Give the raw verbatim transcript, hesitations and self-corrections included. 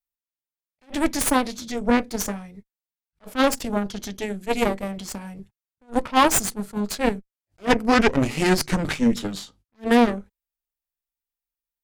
Edward decided to do web design. At first he wanted to do video game design, but the classes were full too. Edward and his computers. I know.